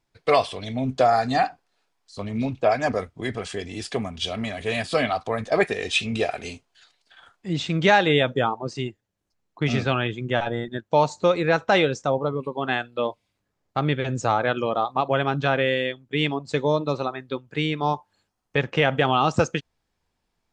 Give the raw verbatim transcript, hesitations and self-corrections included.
Però sono in montagna, sono in montagna per cui preferisco mangiarmi, che ne so, una polenta. Avete dei cinghiali? I cinghiali abbiamo, sì. Qui ci Mm. sono i cinghiali nel posto. In realtà io le stavo proprio proponendo. Fammi pensare, allora, ma vuole mangiare un primo, un secondo, solamente un primo? Perché abbiamo la nostra